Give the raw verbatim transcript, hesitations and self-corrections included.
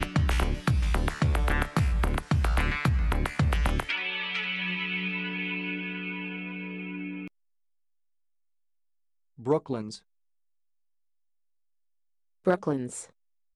Brooklands. Brooklands.